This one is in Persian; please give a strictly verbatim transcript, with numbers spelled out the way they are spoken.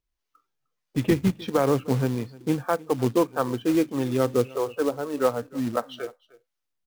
دیگه هیچی براش مهم نیست، این حتی بزرگ هم بشه یک میلیارد داشته باشه به همین راحتی می‌بخشه.